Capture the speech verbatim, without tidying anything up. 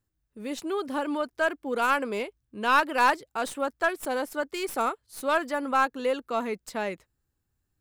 विष्णुधर्मोत्तर पुराणमे नागराज अश्वत्तर सरस्वतीसँ स्वर जनबाक लेल कहैत छथि।